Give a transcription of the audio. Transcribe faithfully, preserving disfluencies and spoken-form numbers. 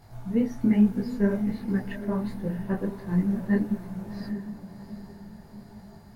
This made the service much faster at the time than it is.